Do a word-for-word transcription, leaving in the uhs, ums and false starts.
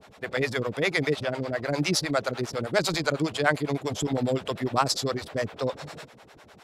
dei paesi europei che invece hanno una grandissima tradizione. Questo si traduce anche in un consumo molto più basso rispetto